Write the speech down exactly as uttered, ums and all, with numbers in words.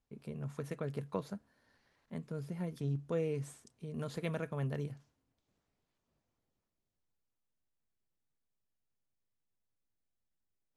que no fuese cualquier cosa. Entonces allí pues eh, no sé qué me recomendarías.